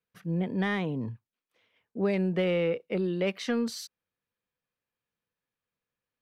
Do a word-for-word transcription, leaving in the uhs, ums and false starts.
nine, when the elections